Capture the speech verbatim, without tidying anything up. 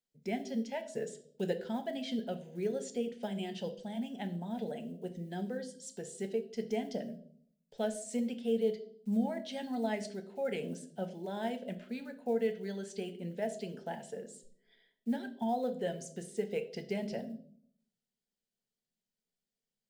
Denton, Texas, with a combination of real estate financial planning and modeling with numbers specific to Denton, plus syndicated, more generalized recordings of live and pre-recorded real estate investing classes, not all of them specific to Denton.